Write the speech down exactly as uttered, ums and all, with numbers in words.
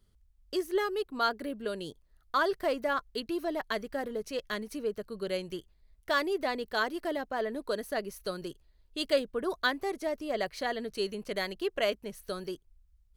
Islamic మాగ్రెబ్లోని అల్ Qaeda ఇటీవల అధికారులచే అణచివేతకు గురైంది, కానీ దాని కార్యకలాపాలను కొనసాగిస్తోంది, ఇక ఇప్పుడు అంతర్జాతీయ లక్ష్యాలను ఛేదించడానికి ప్రయత్నిస్తోంది.